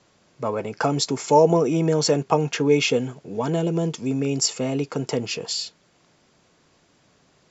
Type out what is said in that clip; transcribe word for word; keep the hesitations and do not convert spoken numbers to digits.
but when IT comes to formal emails and punctuation one element remains fairly contentious